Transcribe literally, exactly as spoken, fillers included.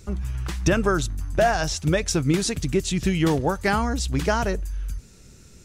Denver's best mix of music to get you through your work hours. We got it.